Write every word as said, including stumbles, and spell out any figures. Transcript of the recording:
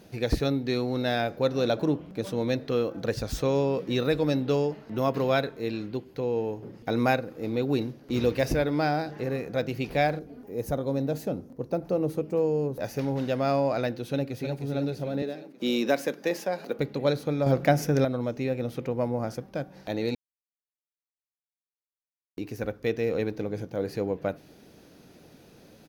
de un acuerdo de la Cruz, que en su momento rechazó y recomendó no aprobar el ducto al mar en Mewin, y lo que hace la Armada es ratificar esa recomendación. Por tanto, nosotros hacemos un llamado a las instituciones que sigan funcionando de esa manera y dar certeza respecto a cuáles son los alcances de la normativa que nosotros vamos a aceptar a nivel y que se respete obviamente lo que se estableció por parte